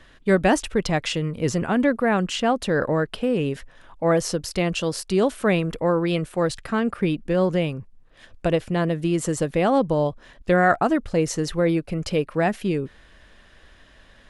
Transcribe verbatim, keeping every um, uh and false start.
Your best protection is an underground shelter or cave, or a substantial steel-framed or reinforced concrete building. But if none of these is available, there are other places where you can take refuge.